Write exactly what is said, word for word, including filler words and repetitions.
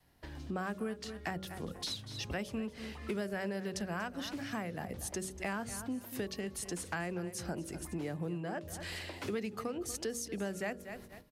Margaret Atwood sprechen über seine literarischen Highlights des ersten Viertels des einundzwanzigsten Jahrhunderts, über die Kunst des Übersetzens